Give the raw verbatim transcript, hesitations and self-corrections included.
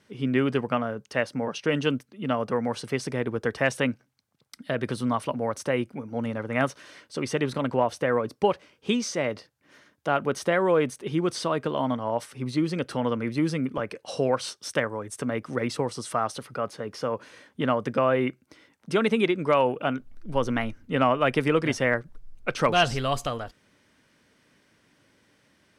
he knew they were going to test more stringent. You know, they were more sophisticated with their testing. Uh, because there's an awful lot more at stake with money and everything else. So he said he was going to go off steroids. But he said that with steroids, he would cycle on and off. He was using a ton of them. He was using like horse steroids to make racehorses faster, for God's sake. So, you know, the guy, the only thing he didn't grow and was a mane. You know, like if you look at his hair, atrocious. Well, he lost all that.